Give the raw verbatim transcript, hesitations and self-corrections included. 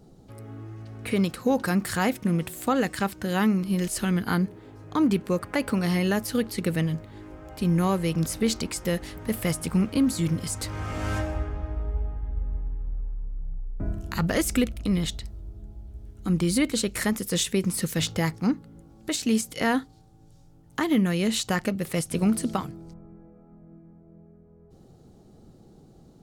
König Håkan greift nun mit voller Kraft Ragnhildsholmen an, um die Burg bei Kungahela zurückzugewinnen, die Norwegens wichtigste Befestigung im Süden ist. Aber es glückt ihm nicht. Um die südliche Grenze zu Schweden zu verstärken, beschließt er, eine neue, starke Befestigung zu bauen.